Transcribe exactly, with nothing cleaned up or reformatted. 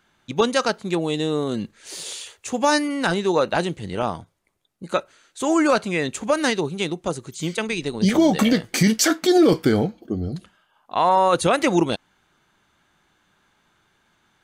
이번 작 같은 경우에는 초반 난이도가 낮은 편이라, 그러니까 소울류 같은 경우에는 초반 난이도가 굉장히 높아서 그 진입장벽이 되고 있는데, 이거 근데 길 찾기는 어때요? 그러면? 어, 저한테 물으면